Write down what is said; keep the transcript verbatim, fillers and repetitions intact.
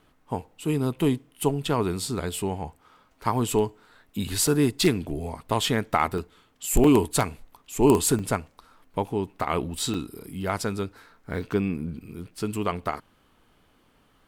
哦，所以呢，对宗教人士来说，哈、哦，他会说，以色列建国啊，到现在打的所有仗，所有胜仗，包括打了五次以阿战争，还跟珍珠党打，